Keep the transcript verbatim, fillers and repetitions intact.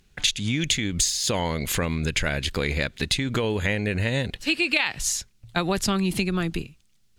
YouTube song from the Tragically Hip. The two go hand in hand. Take a guess at what song you think it might be.